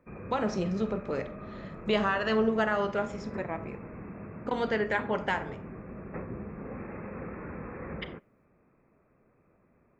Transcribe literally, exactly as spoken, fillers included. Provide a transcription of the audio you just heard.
Bueno, sí, es un superpoder. Viajar de un lugar a otro así súper rápido. Como teletransportarme.